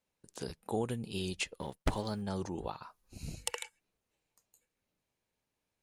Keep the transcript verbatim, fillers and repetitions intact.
The Golden Age of Polonnaruwa.